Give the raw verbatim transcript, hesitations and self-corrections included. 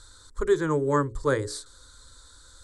Put it in a warm place.